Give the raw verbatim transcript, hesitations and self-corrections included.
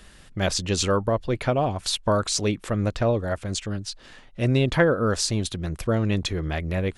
Messages are abruptly cut off, sparks leap from the telegraph instruments, and the entire Earth seems to have been thrown into a magnetic